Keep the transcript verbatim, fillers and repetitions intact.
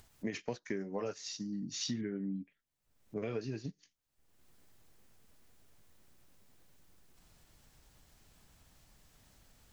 Mais je pense que voilà, si, si le. Ouais, vas-y, vas-y.